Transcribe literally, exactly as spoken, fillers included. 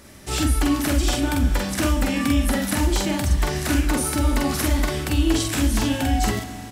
Wszystkim, co dziś mam, w tobie widzę cały świat. Tylko z tobą chcę iść przez życie.